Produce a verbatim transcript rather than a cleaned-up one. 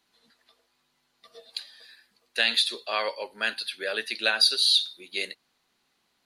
Thanks to our augmented reality glasses, we gain